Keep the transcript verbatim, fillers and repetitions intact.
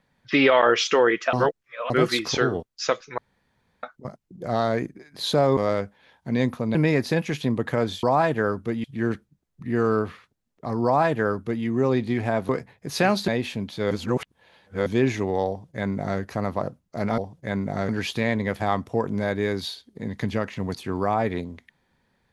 V R storytelling, oh, or movies cool. or something like that. Uh, so uh, an inclination. To me, it's interesting because writer, but you're you're a writer, but you really do have. It sounds nation to a visual and uh, kind of a, an an understanding of how important that is in conjunction with your writing.